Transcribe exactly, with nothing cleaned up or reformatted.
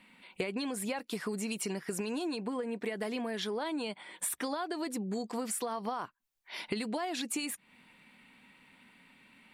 И одним из ярких и удивительных изменений было непреодолимое желание складывать буквы в слова. Любая житейская